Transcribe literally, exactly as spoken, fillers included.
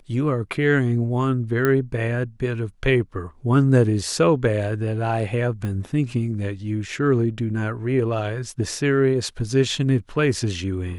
You are carrying one very bad bit of paper, one that is so bad that I have been thinking that you surely do not realize the serious position it places you in.